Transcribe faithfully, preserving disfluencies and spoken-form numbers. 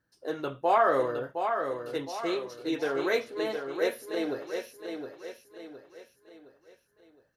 and the borrower, and the borrower can change, either rake it if they wish.